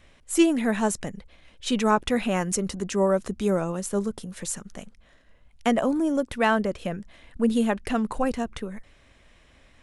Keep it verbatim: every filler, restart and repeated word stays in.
Seeing her husband, she dropped her hands into the drawer of the bureau as though looking for something, and only looked round at him when he had come quite up to her.